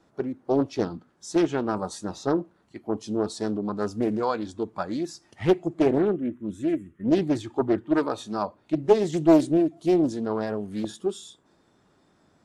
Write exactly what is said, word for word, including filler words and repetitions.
ponteando, seja na vacinação, que continua sendo uma das melhores do país, recuperando, inclusive, níveis de cobertura vacinal que desde dois mil e quinze não eram vistos,